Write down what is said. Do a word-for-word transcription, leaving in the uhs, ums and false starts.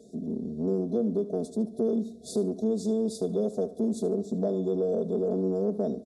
ningún de constructores, se lucrece, se dă facturi, să luăm și banii de la, de la Uniunea Europeană.